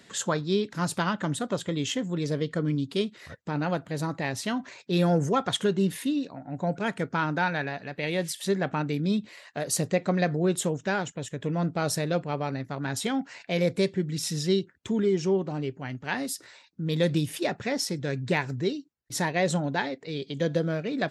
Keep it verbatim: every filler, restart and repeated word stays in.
soyez transparent comme ça parce que les chiffres, vous les avez communiqués ouais. pendant votre présentation et on voit, parce que le défi, on, on comprend que pendant la, la, la période difficile de la pandémie, euh, c'était comme la bouée de sauvetage parce que tout le monde passait là pour avoir l'information. Elle était publicisée tous les jours dans les points de presse, mais le défi après, c'est de garder sa raison d'être et, et de demeurer la,